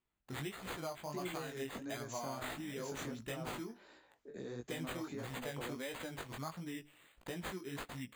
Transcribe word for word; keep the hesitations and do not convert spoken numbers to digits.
Het lichtste daarvan wahrscheinlich er war C E O von Dentsu. Dentsu, Dentsu, wer ist Dentsu? Was machen die? Dentsu ist die